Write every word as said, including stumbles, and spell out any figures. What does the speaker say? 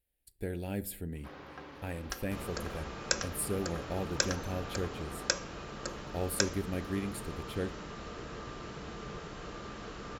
their lives for me. I am thankful to them, and so are all the Gentile churches. Also give my greetings to the church